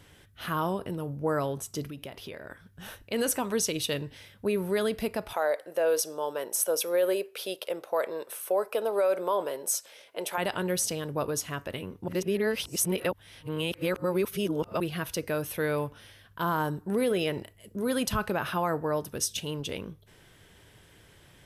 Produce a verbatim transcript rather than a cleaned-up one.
How in the world did we get here? In this conversation, we really pick apart those moments, those really peak important fork in the road moments, and try to understand what was happening. We have to go through um, really and really talk about how our world was changing.